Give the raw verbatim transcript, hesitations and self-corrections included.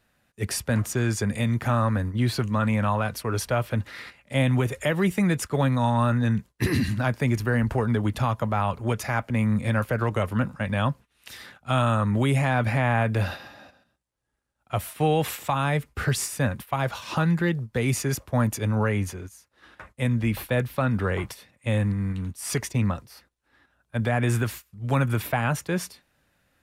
expenses and income and use of money and all that sort of stuff. And and with everything that's going on, and I think it's very important that we talk about what's happening in our federal government right now. Um, we have had a full five percent, five hundred basis points in raises in the Fed fund rate in sixteen months. And that is the one of the fastest